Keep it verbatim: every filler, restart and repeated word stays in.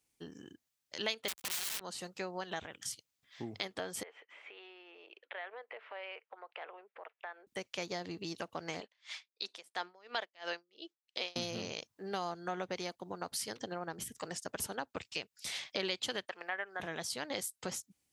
la intensidad de emoción que hubo en la relación. Uh. Entonces, sí, realmente fue como que algo importante que haya vivido con él y que está muy marcado en mí. Eh, uh-huh. no, no lo vería como una opción tener una amistad con esta persona, porque el hecho de terminar en una relación es pues